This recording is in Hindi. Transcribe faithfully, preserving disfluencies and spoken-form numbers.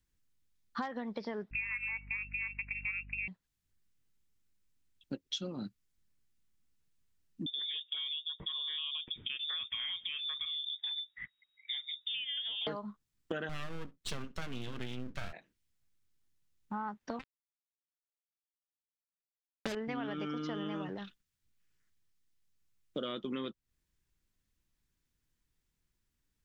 हर घंटे चलते अच्छा। हो। पर हाँ वो चलता नहीं है, वो रेंगता है। हाँ तो चलने वाला, देखो चलने वाला। पर हाँ तुमने बत...